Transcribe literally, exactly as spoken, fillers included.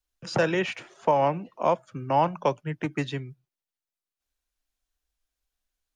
universalist form of non-cognitivism.